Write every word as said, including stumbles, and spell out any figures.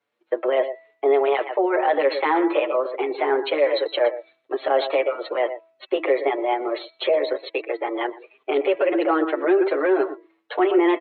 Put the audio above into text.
the Bliss. And then we have four other sound tables and sound chairs, which are massage tables with speakers in them or chairs with speakers in them. And people are going to be going from room to room, twenty minutes.